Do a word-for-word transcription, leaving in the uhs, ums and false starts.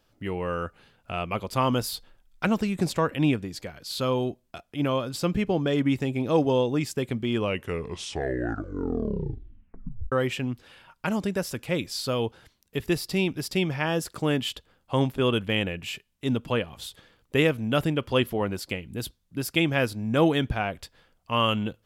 your uh, Michael Thomas. I don't think you can start any of these guys. So, uh, you know, some people may be thinking, oh, well, at least they can be like a, a solid operation. I don't think that's the case. So if this team, this team has clinched home field advantage in the playoffs, they have nothing to play for in this game. This, this game has no impact on